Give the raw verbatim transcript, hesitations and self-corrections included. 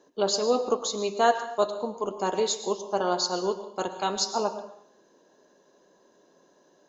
La seua proximitat pot comportar riscos per a la salut per camps electromagnètics.